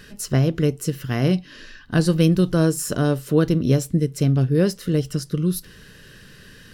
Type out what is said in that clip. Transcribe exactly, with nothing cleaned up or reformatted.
zwei Plätze frei. Also wenn du das äh, vor dem ersten Dezember hörst, vielleicht hast du Lust,